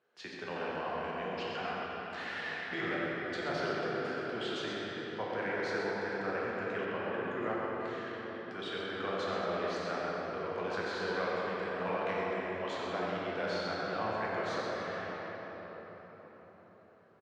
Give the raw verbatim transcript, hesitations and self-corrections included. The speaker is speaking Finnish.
Sitten ohjelmaan myöhemmin uusi ääni. Ville, sinä selvitit työssäsi paperi- ja selluntehtaiden hintakilpailukykyä. Työsi on hyvin kansainvälistä. Euroopan lisäksi seuraat, miten ala kehittyy muun muassa Lähi-idässä ja Afrikassa.